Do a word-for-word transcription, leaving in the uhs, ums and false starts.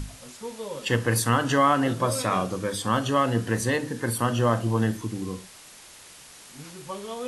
Cioè personaggio A nel passato, personaggio A nel presente, personaggio A tipo nel futuro.